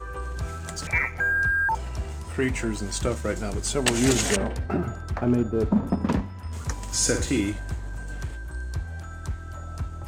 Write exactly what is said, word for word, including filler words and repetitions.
creatures and stuff right now, but several years ago I made the settee